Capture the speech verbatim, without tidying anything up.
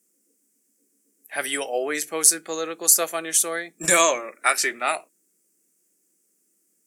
Have you always posted political stuff on your story? No, actually not.